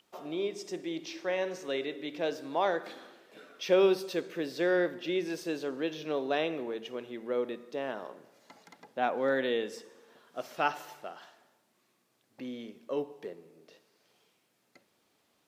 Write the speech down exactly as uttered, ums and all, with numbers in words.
needs to be translated because Mark chose to preserve Jesus' original language when he wrote it down. That word is aphatha, be opened.